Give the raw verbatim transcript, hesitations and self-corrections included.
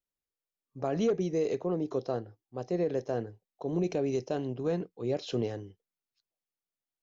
Baliabide ekonomikotan, materialetan, komunikabideetan duen oihartzunean.